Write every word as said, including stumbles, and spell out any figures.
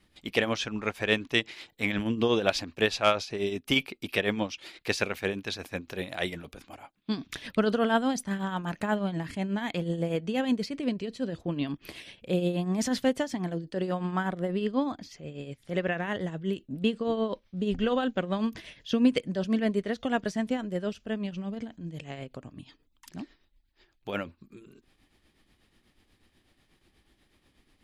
y queremos ser un referente en el mundo de las empresas eh, T I C y queremos que ese referente se centre ahí en López Mora. Por otro lado, está marcado en la agenda el eh, día veintisiete y veintiocho de junio. Eh, en esas fechas, en el Auditorio Mar de Vigo, se celebrará la Vigo B-Global perdón, Summit dos mil veintitrés con la presencia de dos premios Nobel de la economía, ¿no? Bueno...